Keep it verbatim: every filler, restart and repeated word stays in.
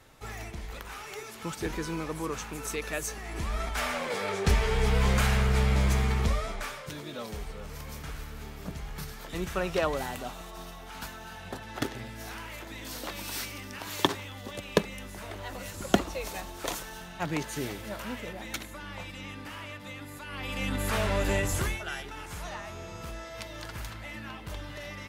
Most érkezünk meg a Boros pincékhez. Itt van egy geoláda. Elhoztuk a pecségbe. á bé cé. Ja, mit hívják?